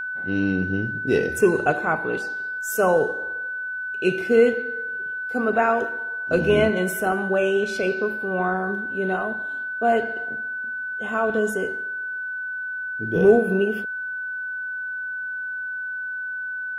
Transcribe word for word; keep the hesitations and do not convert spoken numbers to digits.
mm-hmm. yeah. to accomplish. So it could come about again mm-hmm. in some way, shape, or form, you know, but how does it yeah. move me